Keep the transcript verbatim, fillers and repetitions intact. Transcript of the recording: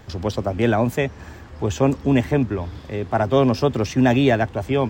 Por supuesto también la ONCE pues son un ejemplo eh, para todos nosotros y una guía de actuación.